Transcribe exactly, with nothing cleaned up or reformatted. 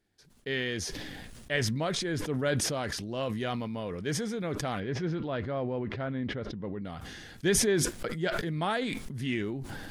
is as much as the Red Sox love Yamamoto, this isn't Ohtani. This isn't like, oh, well, we're kind of interested, but we're not. This is, in my view,